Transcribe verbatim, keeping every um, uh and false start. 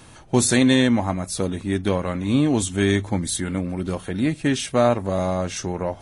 حسین محمد صالحی دارانی عضو کمیسیون امور داخلی کشور و شورا